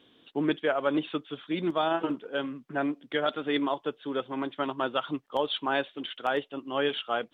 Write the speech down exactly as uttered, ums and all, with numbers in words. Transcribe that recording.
womit wir aber nicht so zufrieden waren. Und ähm, dann gehört das eben auch dazu, dass man manchmal nochmal Sachen rausschmeißt und streicht und neue schreibt.